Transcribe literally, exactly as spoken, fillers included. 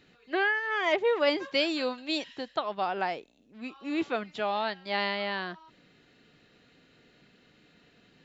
No, no, no. Every Wednesday you meet to talk about like we we from John. Ya, ya, ya.